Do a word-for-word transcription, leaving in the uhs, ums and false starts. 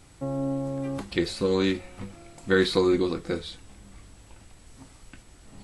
Okay, slowly, very slowly, it goes like this.